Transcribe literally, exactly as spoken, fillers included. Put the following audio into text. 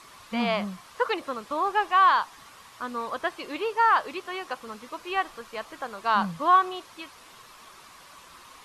で、うんうん、特にその動画があの私売りが売りというかその自己 ピーアール としてやってたのが、うん、ドアミって言って